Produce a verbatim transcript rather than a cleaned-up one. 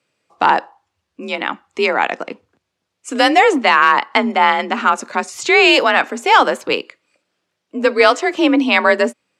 But, you know, theoretically. So then there's that, and then the house across the street went up for sale this week. The realtor came and hammered this